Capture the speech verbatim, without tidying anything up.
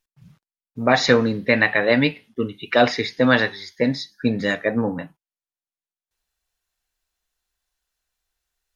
Va ser un intent acadèmic d'unificar els sistemes existents fins a aquest moment.